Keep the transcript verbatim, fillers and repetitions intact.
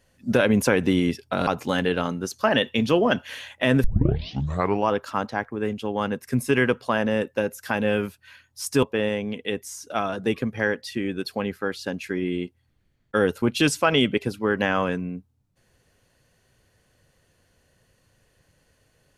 The, I mean, sorry, the uh, pods landed on this planet, Angel One, and the had a lot of contact with Angel One. It's considered a planet that's kind of still being. It's uh, they compare it to the twenty-first century Earth, which is funny because we're now in